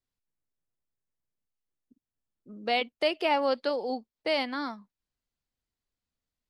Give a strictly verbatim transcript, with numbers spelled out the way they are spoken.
बैठते क्या है, वो तो उगते हैं ना।